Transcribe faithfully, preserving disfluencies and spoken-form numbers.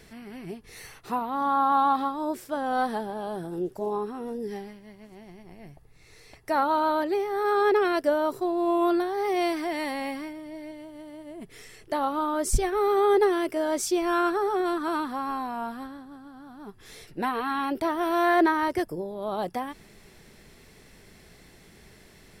好风光哎，高粱那个红来，稻香那个香，满大那个果蛋。